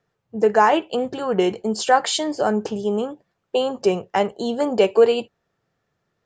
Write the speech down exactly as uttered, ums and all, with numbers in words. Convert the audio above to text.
The guide included instructions on cleaning, painting, and even decorating.